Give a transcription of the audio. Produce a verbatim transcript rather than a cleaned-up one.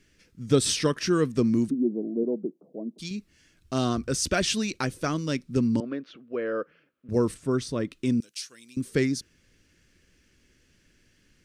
the structure of the movie is a little bit clunky. Um, especially I found like the moments where we're first like in the training phase.